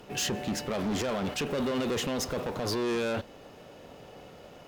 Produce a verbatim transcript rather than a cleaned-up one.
szybkich, sprawnych działań. Przykład Dolnego Śląska pokazuje